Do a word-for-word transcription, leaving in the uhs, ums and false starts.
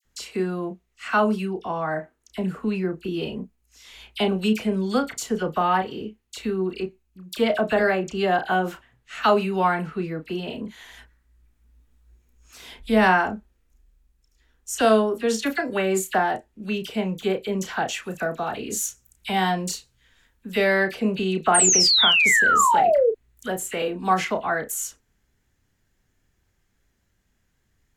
to how you are and who you're being. And we can look to the body to get a better idea of how you are and who you're being. Yeah. So there's different ways that we can get in touch with our bodies. And there can be body-based practices like, let's say, martial arts.